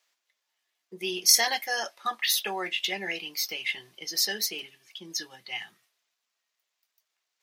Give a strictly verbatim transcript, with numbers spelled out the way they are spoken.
The Seneca Pumped Storage Generating Station is associated with Kinzua Dam.